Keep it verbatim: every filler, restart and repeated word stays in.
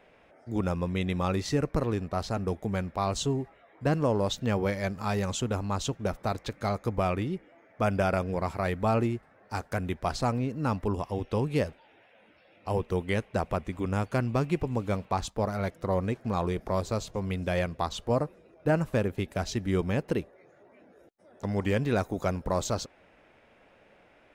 guna meminimalisir perlintasan dokumen palsu dan lolosnya W N A yang sudah masuk daftar cekal ke Bali. Bandara Ngurah Rai Bali akan dipasangi enam puluh autogate. Autogate dapat digunakan bagi pemegang paspor elektronik melalui proses pemindaian paspor dan verifikasi biometrik. Kemudian dilakukan proses